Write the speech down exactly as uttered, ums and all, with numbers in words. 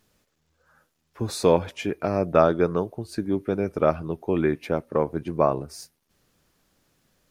Por sorte, a adaga não conseguiu penetrar no colete à prova de balas.